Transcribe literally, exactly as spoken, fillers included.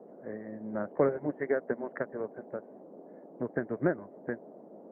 En la escuela de música tenemos casi doscientos menos, ¿sí?